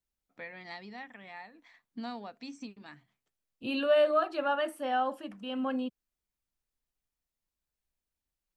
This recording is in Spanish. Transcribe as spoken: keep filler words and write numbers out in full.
pero en la vida real, no, guapísima. Y luego llevaba ese outfit bien bonito.